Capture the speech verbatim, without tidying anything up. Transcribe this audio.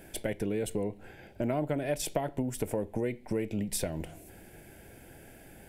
Back delay as well. And now I'm going to add Spark Booster for a great, great lead sound.